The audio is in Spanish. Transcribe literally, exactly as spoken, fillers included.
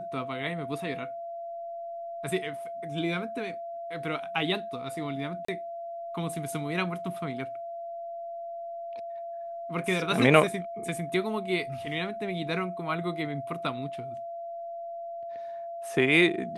Todo apagado y me puse a llorar. Así, eh, literalmente, me, eh, pero a llanto, así como literalmente, como si se me hubiera muerto un familiar. Porque de verdad se, no... se, se sintió como que genuinamente me quitaron como algo que me importa mucho. Sí,